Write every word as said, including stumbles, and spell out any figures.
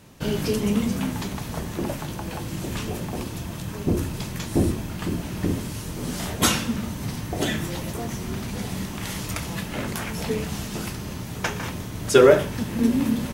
eighty-nine. Is that right? Mm-hmm.